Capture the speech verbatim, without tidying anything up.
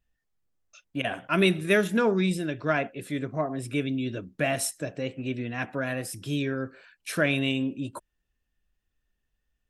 Yeah, I mean, there's no reason to gripe if your department is giving you the best that they can give you in apparatus, gear, training, equipment.